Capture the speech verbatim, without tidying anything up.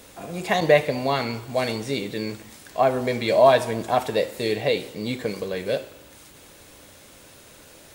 You came back and won one N Z, and I remember your eyes when after that third heat, and you couldn't believe it.